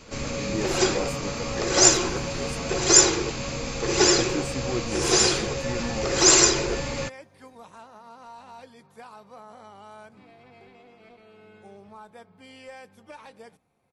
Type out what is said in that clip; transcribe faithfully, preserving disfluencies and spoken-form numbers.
без вас на такое. Хочу сегодня осветить тему تعبان وما دبيت بعدك